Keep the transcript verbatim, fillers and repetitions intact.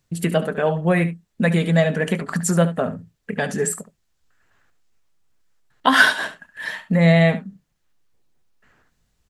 生きてたとか覚えなきゃいけないのとか結構苦痛だったって感じですか？あ、ね